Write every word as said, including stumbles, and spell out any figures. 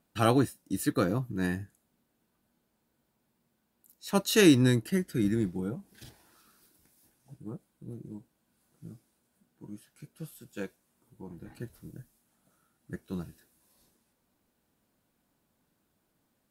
잘하고 있, 있을 거예요. 네. 셔츠에 있는 캐릭터 이름이 뭐예요? 뭐야? 이거 이거 그냥 모르겠어. 캡터스 잭 그건데 캐릭터인데 맥도날드.